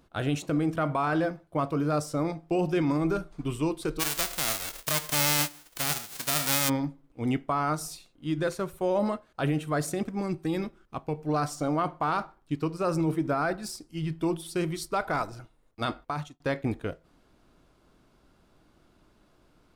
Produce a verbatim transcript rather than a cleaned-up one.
A gente também trabalha com atualização por demanda dos outros setores da casa. Procon, Casa do Cidadão, Unipasse. E dessa forma, a gente vai sempre mantendo a população a par de todas as novidades e de todos os serviços da casa. Na parte técnica,